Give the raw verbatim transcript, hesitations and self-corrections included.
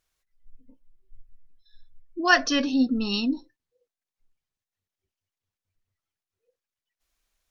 What did he mean?